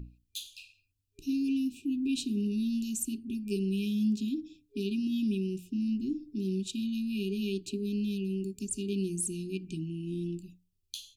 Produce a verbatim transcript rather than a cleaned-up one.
Pawulo Frobisher Muwanga Sseddugge Muyanja yali mwami mufumbo nga mukyala we yali ayitibwa Nnaalongo Kasalina Zaawedde Muwanga.